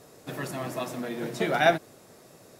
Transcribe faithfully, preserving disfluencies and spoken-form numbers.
The first time I saw somebody do it too. I haven't